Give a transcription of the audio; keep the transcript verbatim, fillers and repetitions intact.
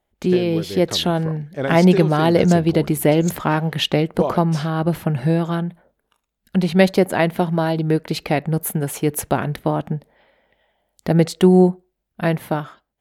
die ich jetzt schon einige Male immer wieder dieselben Fragen gestellt bekommen habe von Hörern. Und ich möchte jetzt einfach mal die Möglichkeit nutzen, das hier zu beantworten, damit du einfach